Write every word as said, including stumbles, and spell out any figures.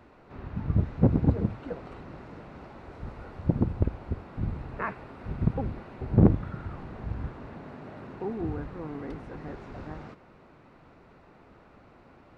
Oh, everyone raised their heads for that.